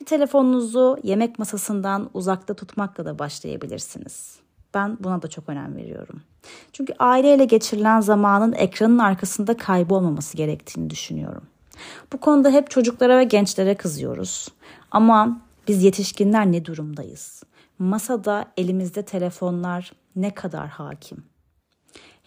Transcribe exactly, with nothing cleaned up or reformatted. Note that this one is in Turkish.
Telefonunuzu yemek masasından uzakta tutmakla da başlayabilirsiniz. Ben buna da çok önem veriyorum. Çünkü aileyle geçirilen zamanın ekranın arkasında kaybolmaması gerektiğini düşünüyorum. Bu konuda hep çocuklara ve gençlere kızıyoruz. Ama biz yetişkinler ne durumdayız? Masada elimizde telefonlar ne kadar hakim?